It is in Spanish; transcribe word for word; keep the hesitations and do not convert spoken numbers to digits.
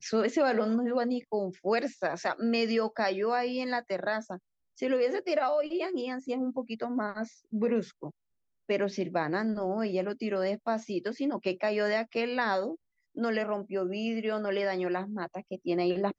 Eso- ese balón no iba ni con fuerza, o sea, medio cayó ahí en la terraza. Si lo hubiese tirado Ian, Ian sí es un poquito más brusco, pero Silvana no, ella lo tiró despacito, sino que cayó de aquel lado, no le rompió vidrio, no le dañó las matas que tiene ahí, las